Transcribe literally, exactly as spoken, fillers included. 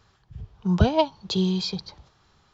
бэ десять